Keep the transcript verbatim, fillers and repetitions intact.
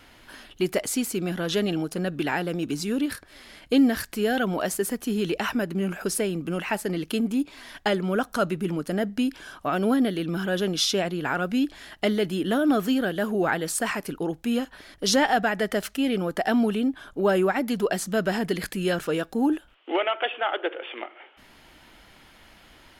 لتأسيس مهرجان المتنبي العالمي بزيورخ إن اختيار مؤسسته لأحمد بن الحسين بن الحسن الكندي الملقب بالمتنبي عنوانا للمهرجان الشعري العربي الذي لا نظير له على الساحة الأوروبية جاء بعد تفكير وتأمل، ويعدد أسباب هذا الاختيار فيقول: وناقشنا عدة أسماء